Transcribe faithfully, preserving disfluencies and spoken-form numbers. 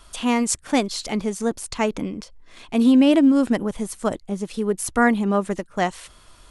hands clenched and his lips tightened, and he made a movement with his foot as if he would spurn him over the cliff.